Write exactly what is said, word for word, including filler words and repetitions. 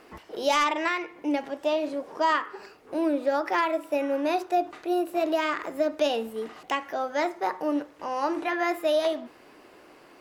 I ara ne putem juca un joc care se numește Prințelia Zăpezii. Dacă o vezi pe un om, trebuie să iei